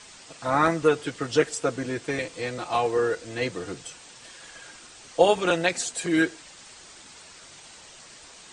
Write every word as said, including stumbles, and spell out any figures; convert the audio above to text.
and uh, to project stability in our neighborhood. Over the next two